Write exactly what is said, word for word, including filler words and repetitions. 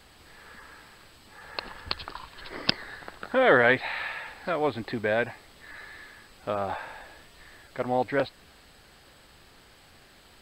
Alright, that wasn't too bad. Uh, got them all dressed